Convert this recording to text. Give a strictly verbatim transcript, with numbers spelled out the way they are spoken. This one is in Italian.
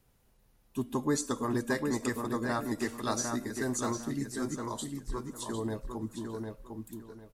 Tutto questo con le tecniche fotografiche classiche, senza l'utilizzo di post-produzione o computer.